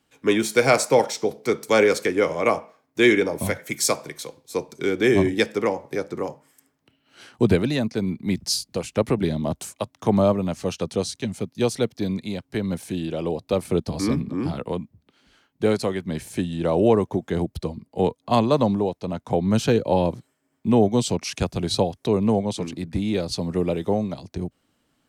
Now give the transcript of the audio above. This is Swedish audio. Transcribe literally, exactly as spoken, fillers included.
Men just det här startskottet, vad är det jag ska göra? Det är ju redan ja. fixat liksom. Så att, det är ju ja. jättebra, jättebra. Och det är väl egentligen mitt största problem att, att komma över den här första tröskeln. För att jag släppte en E P med fyra låtar för ett tag sedan mm, här. Och det har ju tagit mig fyra år att koka ihop dem. Och alla de låtarna kommer sig av någon sorts katalysator, någon sorts mm. idé som rullar igång alltihop.